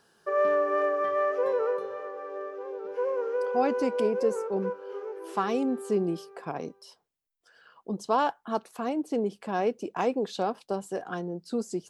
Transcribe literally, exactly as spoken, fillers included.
Heute geht es um Feinsinnigkeit. Und zwar hat Feinsinnigkeit die Eigenschaft, dass er einen zu sich